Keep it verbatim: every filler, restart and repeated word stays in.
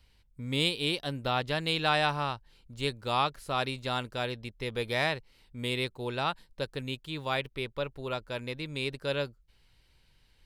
में एह् अंदाजा नेईं लाया हा जे गाह्क सारी जानकारी दित्ते बगैर मेरे कोला तकनीकी व्हाइट पेपर पूरा करने दी मेद करग।